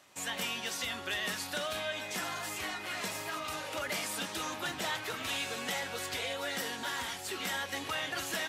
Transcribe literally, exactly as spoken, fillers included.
Ahí yo siempre estoy, yo siempre estoy. Por eso tú cuenta conmigo en el bosque o el mar. Si un día te encuentro